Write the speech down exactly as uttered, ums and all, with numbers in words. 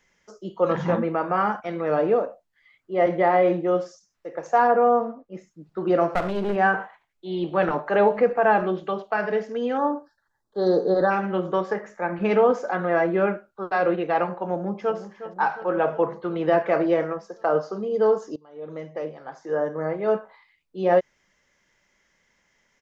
y conoció Ajá. a mi mamá en Nueva York. Y allá ellos se casaron y tuvieron familia. Y bueno, creo que para los dos padres míos, que eran los dos extranjeros a Nueva York, claro, llegaron como muchos a, por la oportunidad que había en los Estados Unidos y mayormente en la ciudad de Nueva York. Y a